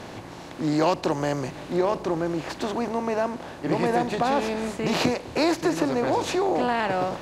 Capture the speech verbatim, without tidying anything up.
Y otro meme, y otro meme. Y estos güeyes no me dan, no me dan paz. Sí. Dije, este sí, es el negocio. Claro.